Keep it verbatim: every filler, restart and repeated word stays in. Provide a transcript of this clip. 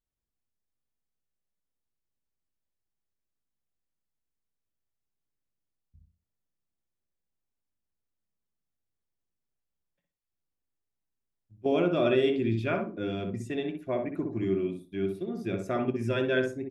Bu arada araya gireceğim. Ee, bir senelik fabrika kuruyoruz diyorsunuz ya. Sen bu dizayn dersini